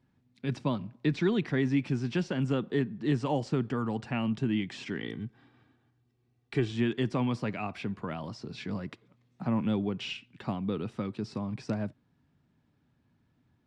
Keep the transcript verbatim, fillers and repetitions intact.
It's fun. It's really crazy because it just ends up, it is also Dirtle Town to the extreme. Because it's almost like option paralysis. You're like, I don't know which combo to focus on because I have